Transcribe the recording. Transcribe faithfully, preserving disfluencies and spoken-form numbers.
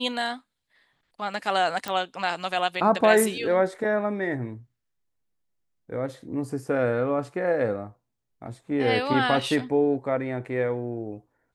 Nina, com a- naquela, naquela na novela Avenida Rapaz, eu Brasil. acho que é ela mesmo. Eu acho, não sei se é ela, eu acho que é ela. Acho que É, é. eu Que acho. participou o carinha que é o.